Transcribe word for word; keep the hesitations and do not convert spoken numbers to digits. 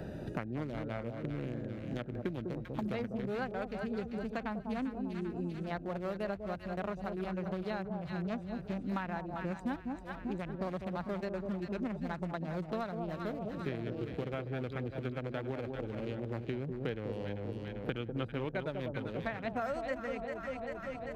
española, la verdad me, me apreció un montón. Sí, sin duda, claro que sí. Yo escuché esta canción y, y me acuerdo de la actuación de Rosalía en los Goya hace unos años, que es maravillosa. Y bueno, todos los temazos de los Beatles nos han acompañado toda la vida. Todos. Sí, tus cuerdas de los años setenta no te acuerdas porque no habíamos nacido, pero, pero, pero nos evoca también. Pero me he estado desde...